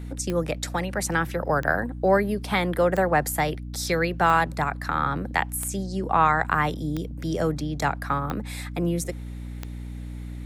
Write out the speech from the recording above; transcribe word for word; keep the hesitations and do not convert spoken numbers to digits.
So you will get twenty percent off your order, or you can go to their website, curibod dot com. That's C U R I E B O D dot com, and use the